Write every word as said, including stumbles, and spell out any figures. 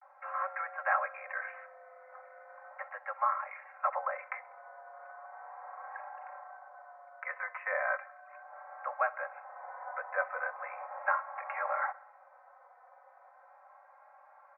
hundreds of alligators, and the demise of a lake. Gizzard Chad, the weapon, but definitely not the killer.